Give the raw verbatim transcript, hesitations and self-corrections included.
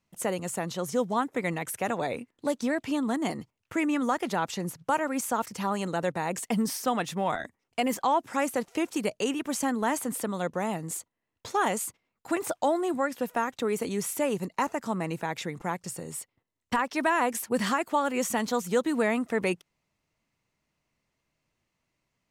Setting essentials you'll want for your next getaway, like European linen, premium luggage options, buttery soft Italian leather bags, and so much more. And is all priced at fifty to eighty percent less than similar brands. Plus, Quince only works with factories that use safe and ethical manufacturing practices. Pack your bags with high-quality essentials you'll be wearing for vacation.